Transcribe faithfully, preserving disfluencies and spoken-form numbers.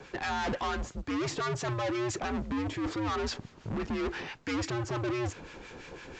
ad on based on somebody's, I'm being truthfully honest with you, based on somebody's